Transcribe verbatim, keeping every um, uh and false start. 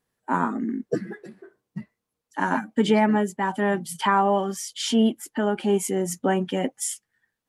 um, uh, pajamas, bathrobes, towels, sheets, pillowcases, blankets,